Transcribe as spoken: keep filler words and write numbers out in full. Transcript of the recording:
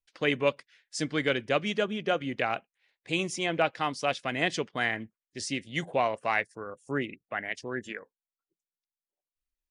playbook, simply go to www.payneCM.com slash financial plan to see if you qualify for a free financial review.